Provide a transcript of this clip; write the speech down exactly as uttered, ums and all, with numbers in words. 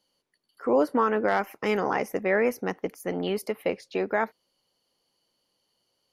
Cruel's monograph analyzed the various methods then used to fix geographical